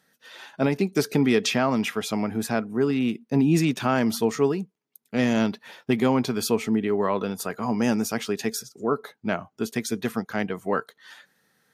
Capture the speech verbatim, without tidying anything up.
And I think this can be a challenge for someone who's had really an easy time socially, and they go into the social media world and it's like, oh man, this actually takes work now. This takes a different kind of work.